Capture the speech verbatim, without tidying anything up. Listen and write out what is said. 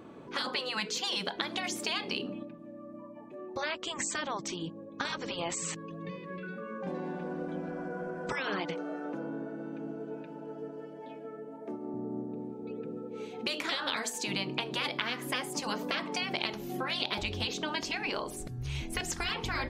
helping you achieve understanding. Lacking subtlety, obvious. Broad. Become our student and get access to effective and free educational materials. Subscribe to our